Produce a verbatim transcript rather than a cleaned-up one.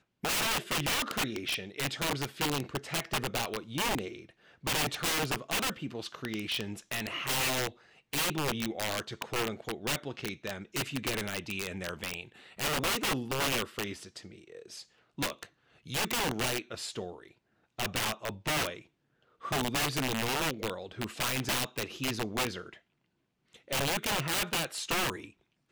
not only for your creation in terms of feeling protective about what you made, but in terms of other people's creations and how able you are to quote-unquote replicate them if you get an idea in their vein. And the way the lawyer phrased it to me is, look, you can write a story about a boy who lives in the normal world, who finds out that he's a wizard. And you can have that story